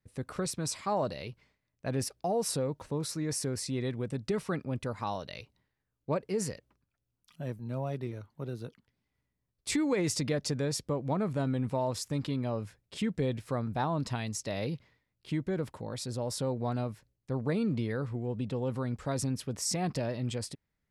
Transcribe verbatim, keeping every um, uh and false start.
the Christmas holiday that is also closely associated with a different winter holiday. What is it? I have no idea. What is it? Two ways to get to this, but one of them involves thinking of Cupid from Valentine's Day. Cupid, of course, is also one of the reindeer who will be delivering presents with Santa in just